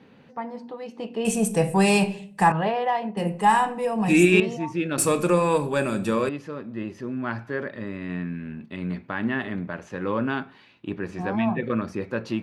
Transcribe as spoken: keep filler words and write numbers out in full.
España estuviste y qué hiciste? ¿Fue carrera, intercambio, Sí, maestría? sí, sí, nosotros, bueno, yo hice, yo hice un máster en, en España, en Barcelona, y precisamente Ah, conocí a esta chica.